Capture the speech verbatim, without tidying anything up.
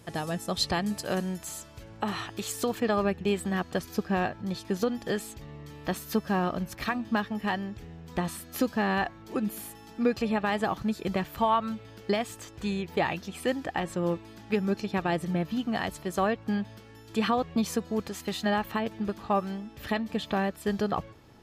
damals noch stand und ach, ich so viel darüber gelesen habe, dass Zucker nicht gesund ist, dass Zucker uns krank machen kann, dass Zucker uns möglicherweise auch nicht in der Form lässt, die wir eigentlich sind, also wir möglicherweise mehr wiegen, als wir sollten, die Haut nicht so gut ist, wir schneller Falten bekommen, fremdgesteuert sind und ob